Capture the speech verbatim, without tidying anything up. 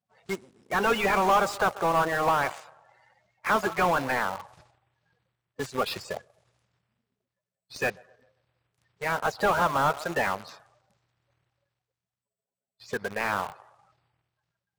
You, I know you had a lot of stuff going on in your life. How's it going now? This is what she said. She said, yeah, I still have my ups and downs. She said, but now,